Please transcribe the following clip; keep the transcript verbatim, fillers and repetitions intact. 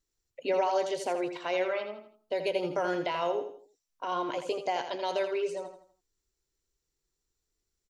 urologists are retiring. They're getting burned out. Um, I think that another reason